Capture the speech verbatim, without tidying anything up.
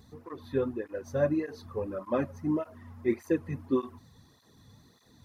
proporción de las áreas con la máxima exactitud.